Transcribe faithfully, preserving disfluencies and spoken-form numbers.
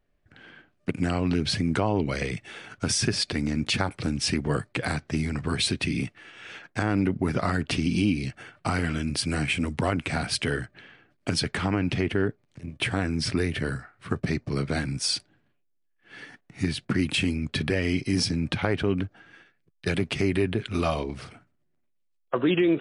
but now lives in Galway, assisting in chaplaincy work at the university, and with R T E, Ireland's national broadcaster, as a commentator and translator for papal events. His preaching today is entitled Dedicated Love. A reading